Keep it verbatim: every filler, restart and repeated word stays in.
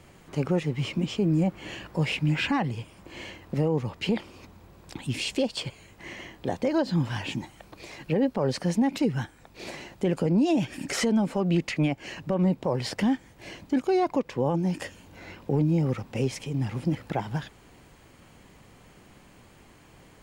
Tego, żebyśmy się nie ośmieszali w Europie i w świecie. Dlatego są ważne, żeby Polska znaczyła. Tylko nie ksenofobicznie, bo my Polska, tylko jako członek Unii Europejskiej na równych prawach.